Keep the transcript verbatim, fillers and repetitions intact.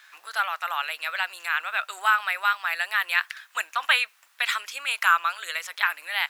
กูตลอดตลอดอะไรเงี้ยเวลามีงานว่าแบบเออว่างไหมว่างไหมแล้วงานเนี้ยเหมือนต้องไปไปทำที่อเมริกามั้งหรืออะไรสักอย่างหนึ่งนี่แหละ